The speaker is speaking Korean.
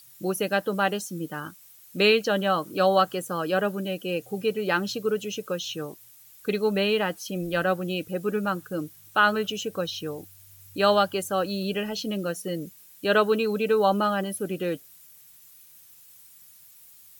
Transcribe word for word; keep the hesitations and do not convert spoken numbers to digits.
모세가 또 말했습니다. 매일 저녁 여호와께서 여러분에게 고기를 양식으로 주실 것이요. 그리고 매일 아침 여러분이 배부를 만큼 빵을 주실 것이요. 여호와께서 이 일을 하시는 것은 여러분이 우리를 원망하는 소리를